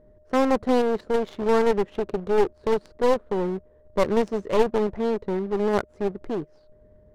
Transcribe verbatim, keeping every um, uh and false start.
Simultaneously she wondered if she could do it so skillfully that Missus Abram Pantin would not see the piece.